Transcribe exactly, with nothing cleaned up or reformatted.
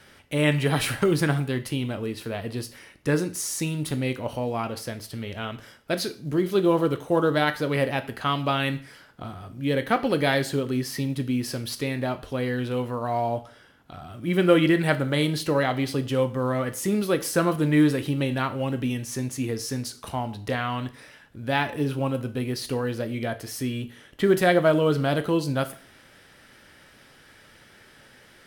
and Josh Rosen on their team, at least for that. It just doesn't seem to make a whole lot of sense to me. Um, let's briefly go over the quarterbacks that we had at the Combine. Uh, you had a couple of guys who at least seemed to be some standout players overall. Uh, even though you didn't have the main story, obviously Joe Burrow, it seems like some of the news that he may not want to be in Cincy has since calmed down. That is one of the biggest stories that you got to see. Tua Tagovailoa's medicals, nothing.